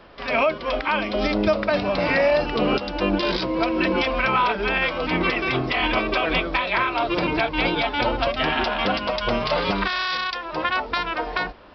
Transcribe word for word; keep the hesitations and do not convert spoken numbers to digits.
Ty hoďbu, ale si to bezpět. To není provázek, kdyby si chtěl tolik tak halo, co tě je to to dělá.